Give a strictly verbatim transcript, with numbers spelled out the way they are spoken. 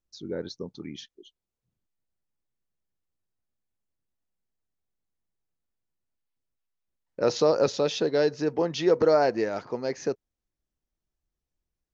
lugares tão turísticos. É só, é só chegar e dizer bom dia, brother. Como é que você